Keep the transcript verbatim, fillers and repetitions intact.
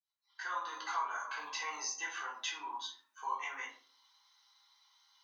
Coded Color contains different tools for image